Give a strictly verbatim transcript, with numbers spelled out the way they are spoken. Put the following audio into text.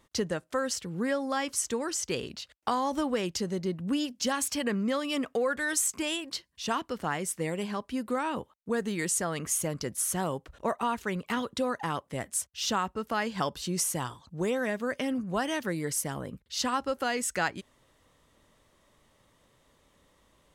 to the first real-life store stage, all the way to the did we just hit a million orders stage? Shopify's there to help you grow. Whether you're selling scented soap or offering outdoor outfits, Shopify helps you sell. Wherever and whatever you're selling, Shopify's got you.